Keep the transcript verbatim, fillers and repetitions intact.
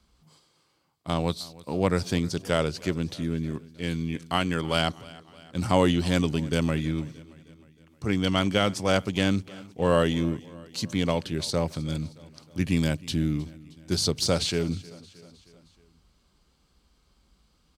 Uh, what's what are things that God has given to you in your in your, on your lap, and how are you handling them? Are you putting them on God's lap again, or are you keeping it all to yourself and then leading that to this obsession?